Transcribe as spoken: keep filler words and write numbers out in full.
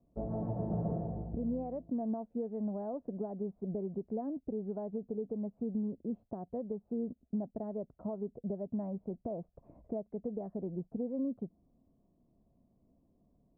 Премиерът на нов Южен Уелс Гладис Береджиклян призова жителите на Сидни и щата да си направят ковид деветнайсет тест, след като бяха регистрирани